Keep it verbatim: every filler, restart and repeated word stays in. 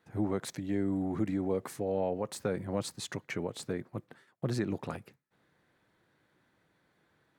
Who works for you? Who do you work for? What's the what's the structure? What's the what what does it look like?